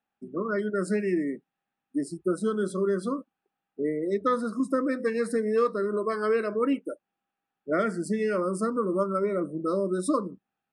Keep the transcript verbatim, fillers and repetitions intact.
¿no? Hay una serie de, de situaciones sobre eso. Eh, entonces, justamente en este video también lo van a ver a Morita. ¿Ya? Si siguen avanzando, lo van a ver al fundador de Sony.